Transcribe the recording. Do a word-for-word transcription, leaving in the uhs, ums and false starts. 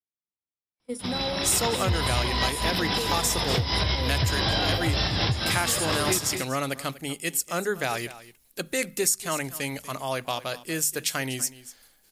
So undervalued by every possible metric, every cash flow analysis you can run on the company. It's undervalued. The big discounting thing on Alibaba is the Chinese